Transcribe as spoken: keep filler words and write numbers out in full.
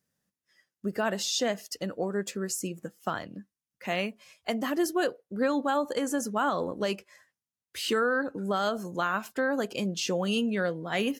We got to shift in order to receive the fun. Okay. And that is what real wealth is as well. Like pure love, laughter, like enjoying your life